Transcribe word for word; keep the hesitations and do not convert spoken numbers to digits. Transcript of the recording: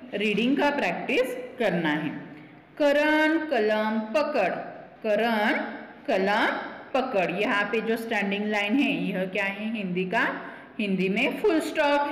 Reading का practice करना है। करण कलम पकड़, करण कलम पकड़। यहाँ पे जो स्टैंडिंग लाइन है यह क्या है? हिंदी का हिंदी में फुल स्टॉप